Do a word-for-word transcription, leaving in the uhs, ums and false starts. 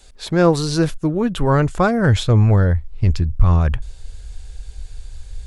"Smells as if the woods were on fire somewhere," hinted Pod.